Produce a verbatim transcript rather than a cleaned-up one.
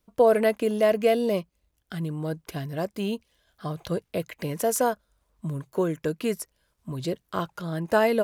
पोरण्या किल्ल्यार गेल्लें आनी मध्यानरातीं हांव थंय एकटेंच आसां म्हूण कळटकीच म्हजेर आकांत आयलो.